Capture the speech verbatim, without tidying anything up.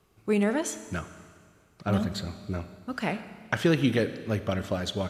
Were you nervous? No. I don't no? think so, no. Okay. I feel like you get like butterflies walking